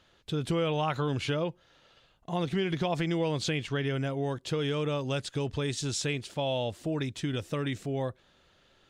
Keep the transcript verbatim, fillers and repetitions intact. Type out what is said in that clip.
to the Toyota Locker Room Show on the Community Coffee New Orleans Saints Radio Network. Toyota, let's go places. Saints fall forty-two to thirty-four